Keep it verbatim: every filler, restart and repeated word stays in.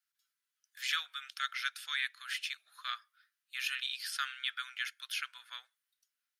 Wziąłbym także twoje kości ucha, jeżeli ich sam nie będziesz potrzebował.